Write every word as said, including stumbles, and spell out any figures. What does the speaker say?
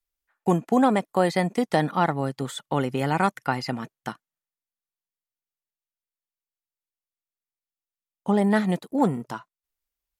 kun punamekkoisen tytön arvoitus oli vielä ratkaisematta. Olen nähnyt unta,